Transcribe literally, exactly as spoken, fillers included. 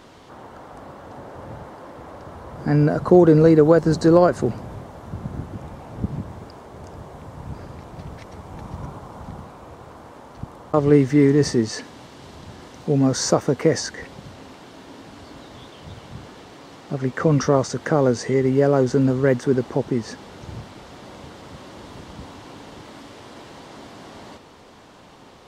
and accordingly the weather's delightful. Lovely view this is, almost Suffolk-esque. Lovely contrast of colours here, the yellows and the reds with the poppies.